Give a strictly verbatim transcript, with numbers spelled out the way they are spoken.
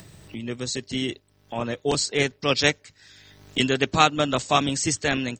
University on a O S A project in the Department of Farming System and